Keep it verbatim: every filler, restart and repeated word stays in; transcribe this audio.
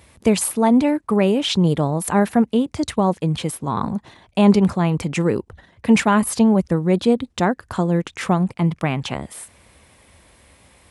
Their slender, grayish needles are from eight to twelve inches long and inclined to droop, contrasting with the rigid, dark-colored trunk and branches.